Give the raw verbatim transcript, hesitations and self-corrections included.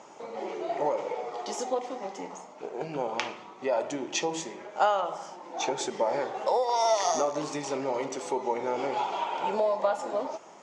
What? Do you support football teams? No. Yeah, I do. Chelsea. Oh. Chelsea by here. Oh. No, these days I'm not into football, you know what I mean? You more basketball?